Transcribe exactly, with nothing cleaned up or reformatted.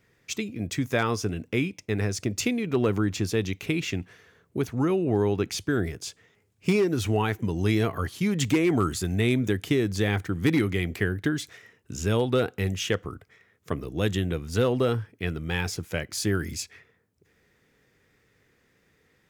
in two thousand eight and has continued to leverage his education with real-world experience. He and his wife, Malia, are huge gamers and named their kids after video game characters, Zelda and Shepard, from The Legend of Zelda and the Mass Effect series.